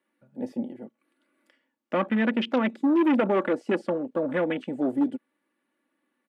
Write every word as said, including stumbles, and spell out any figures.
nesse nível. Então, a primeira questão é que níveis da burocracia são, estão realmente envolvidos